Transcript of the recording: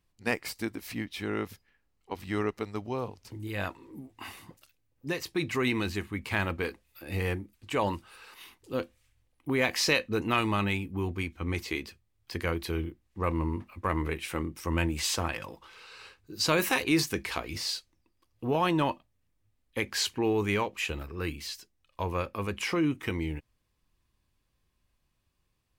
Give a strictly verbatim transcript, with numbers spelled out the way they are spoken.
next to the future of of Europe and the world. Yeah. Let's be dreamers if we can a bit here. John, look, we accept that no money will be permitted to go to Roman Abramovich from, from any sale. So if that is the case, why not explore the option, at least, of a of a true community?